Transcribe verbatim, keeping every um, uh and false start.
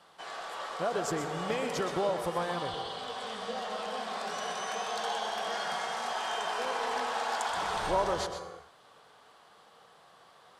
That is a major blow for Miami. Well, there's